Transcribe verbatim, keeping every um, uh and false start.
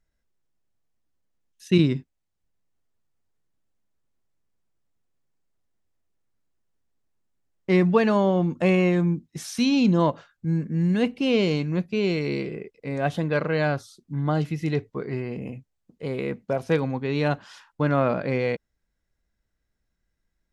Sí, eh, bueno, em, sí, y no. N- No es que, no es que eh, hayan carreras más difíciles pu- eh, eh, per se, como que diga, bueno,